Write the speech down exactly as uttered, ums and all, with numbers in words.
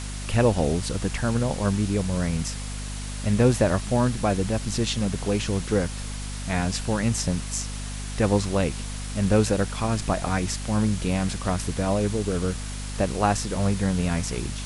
kettle holes of the terminal or medial moraines, and those that are formed by the deposition of the glacial drift, as, for instance, Devil's Lake, and those that are caused by ice forming dams across the valley of a river that lasted only during the Ice Age.